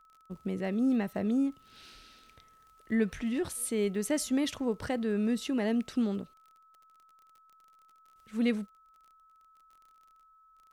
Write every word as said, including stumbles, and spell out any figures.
donc mes amis, ma famille. Le plus dur, c'est de s'assumer, je trouve, auprès de monsieur ou madame tout le monde. Je voulais vous